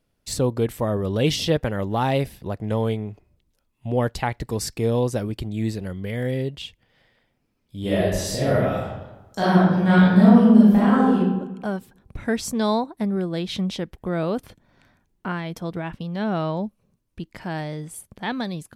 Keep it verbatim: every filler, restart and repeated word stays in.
so good for our relationship and our life, like knowing more tactical skills that we can use in our marriage. Yes, Sarah. Um, not knowing the value of personal and relationship growth. I told Rafi no, because that money's